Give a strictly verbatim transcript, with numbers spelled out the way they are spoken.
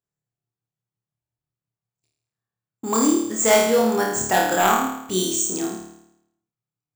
мы зовем в инстаграм песню